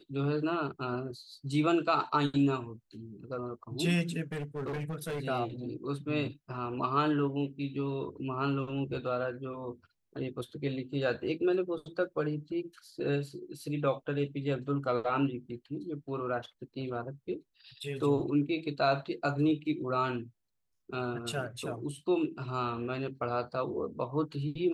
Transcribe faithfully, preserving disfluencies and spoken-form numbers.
जो है ना अ, जीवन का आईना होती है, अगर मैं कहूँ जी जी, बिल्कुल तो। बिल्कुल सही कहा जी आपने। जी, उसमें हाँ महान लोगों की जो महान लोगों के द्वारा जो ये पुस्तकें लिखी जाती है। एक मैंने पुस्तक पढ़ी थी स- श्री डॉक्टर एपीजे अब्दुल कलाम जी की थी, जो पूर्व राष्ट्रपति हैं भारत के। जी तो जी। उनकी किताब थी अग्नि की उड़ान। अ, अच्छा तो अच्छा। उसको हाँ मैंने पढ़ा था, वो बहुत ही